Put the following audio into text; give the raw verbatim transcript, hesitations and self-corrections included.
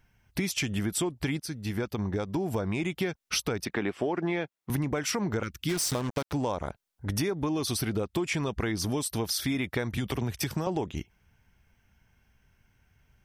В тысяча девятьсот тридцать девятом году в Америке, в штате Калифорния, в небольшом городке Санта-Клара, где было сосредоточено производство в сфере компьютерных технологий.